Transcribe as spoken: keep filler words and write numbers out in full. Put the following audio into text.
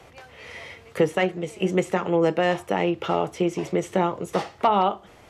because they've missed, he's missed out on all their birthday parties, he's missed out and stuff. But